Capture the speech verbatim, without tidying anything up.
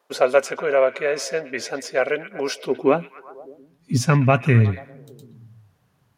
aldatzeko erabakia ez zen bizantziarren gustukoa izan bate ere.